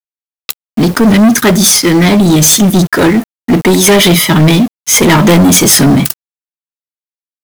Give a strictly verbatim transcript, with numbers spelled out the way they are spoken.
L'économie traditionnelle y est sylvicole, le paysage est fermé, c'est l'Ardenne et ses sommets.